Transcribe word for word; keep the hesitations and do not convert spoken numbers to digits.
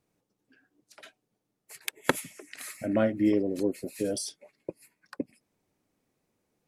I might be able to work with this.